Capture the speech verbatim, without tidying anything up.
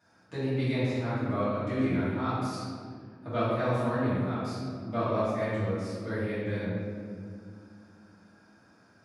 Then he began to talk about a duty on hops, about Californian hops, about Los Angeles, where he had been.